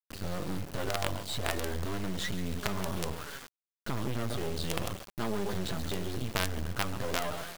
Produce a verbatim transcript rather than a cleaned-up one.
呃得到血癌的人都会那么幸运，刚好有刚好遇到左右之友了。那我也很想见，就是一般人刚得到